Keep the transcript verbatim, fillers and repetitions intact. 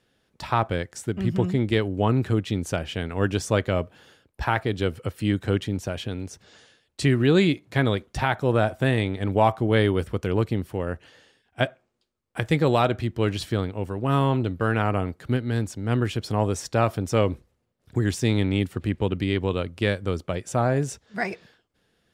topics that people mm-hmm. can get one coaching session or just like a package of a few coaching sessions to really kind of like tackle that thing and walk away with what they're looking for. I, I think a lot of people are just feeling overwhelmed and burnt out on commitments and memberships and all this stuff. And so we're seeing a need for people to be able to get those bite size. Right.